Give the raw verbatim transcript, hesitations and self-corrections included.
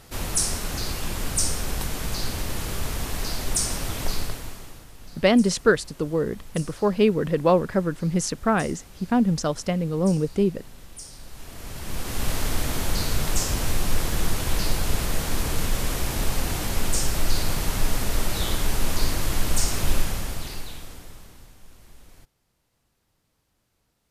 The band dispersed at the word, and before Hayward had well recovered from his surprise, he found himself standing alone with David.